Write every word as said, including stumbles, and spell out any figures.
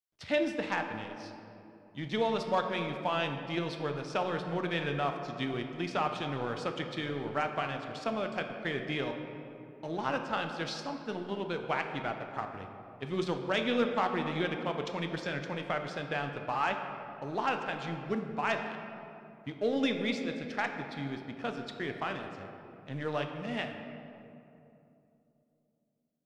tends to happen is, you do all this marketing, you find deals where the seller is motivated enough to do a lease option or a subject to or wrap finance or some other type of creative deal. A lot of times there's something a little bit wacky about that property. If it was a regular property that you had to come up with twenty percent or twenty-five percent down to buy, a lot of times you wouldn't buy that. The only reason it's attractive to you is because it's creative financing. And you're like, man,